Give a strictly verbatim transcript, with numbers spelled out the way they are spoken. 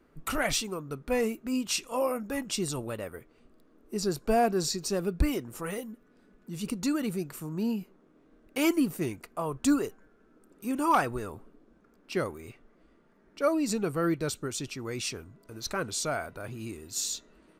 crashing on the ba beach or on benches or whatever. It's as bad as it's ever been, friend. If you can do anything for me, anything, I'll do it. You know I will. Joey. Joey's in a very desperate situation, and it's kind of sad that he is.